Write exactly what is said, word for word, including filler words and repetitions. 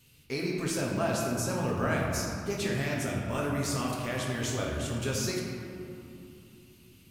eighty percent less than similar brands. Get your hands on buttery soft cashmere sweaters from just sixty